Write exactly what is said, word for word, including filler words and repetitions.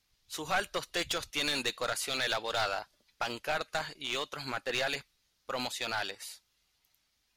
Sus altos techos tienen decoración elaborada, pancartas y otros materiales promocionales.